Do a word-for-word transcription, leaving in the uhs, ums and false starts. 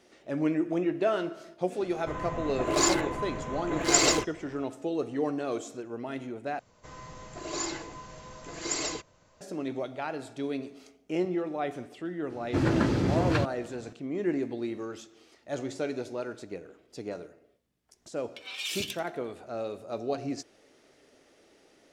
And when you're, when you're done, hopefully you'll have a couple of, a couple of things. One, you'll have a scripture journal full of your notes that remind you of that. Testimony of what God is doing in your life and through your life and our lives as a community of believers as we study this letter together. together. So keep track of, of, of what he's